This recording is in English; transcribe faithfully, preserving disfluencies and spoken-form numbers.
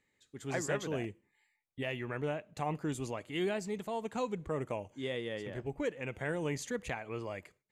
which was I essentially, yeah, you remember that? Tom Cruise was like, you guys need to follow the COVID protocol. Yeah, yeah, so yeah. people quit. And apparently Strip Chat was like,